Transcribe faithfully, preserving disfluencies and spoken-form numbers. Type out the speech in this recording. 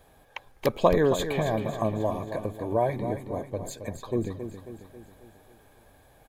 The players can unlock a variety of weapons, including